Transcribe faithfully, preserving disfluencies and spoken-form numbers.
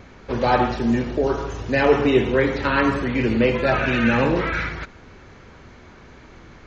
provided to Newport. Now would be a great time for you to make that be known.